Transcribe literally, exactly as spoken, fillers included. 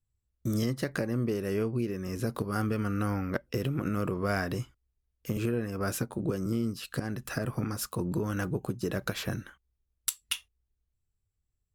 Nyenkya kare embeera y'obwire neeza kuba mbi munonga erimu n'orubaare. Enjura neebaasa kugwa nyingi kandi tihariho masiko goona g'okugira akashana.